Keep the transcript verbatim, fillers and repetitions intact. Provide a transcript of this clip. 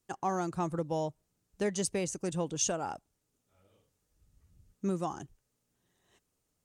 are uncomfortable. They're just basically told to shut up. Move on.